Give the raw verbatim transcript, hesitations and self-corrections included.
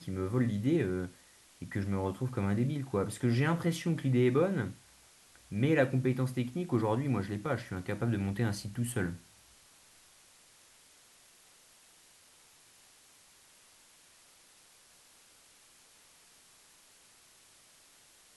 qui me vole l'idée euh, et que je me retrouve comme un débile, quoi. Parce que j'ai l'impression que l'idée est bonne, mais la compétence technique, aujourd'hui, moi, je l'ai pas. Je suis incapable de monter un site tout seul.